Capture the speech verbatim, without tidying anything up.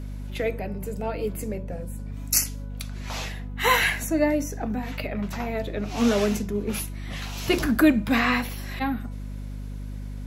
track and it is now eighty meters. So guys, I'm back and I'm tired and all I want to do is take a good bath. Yeah,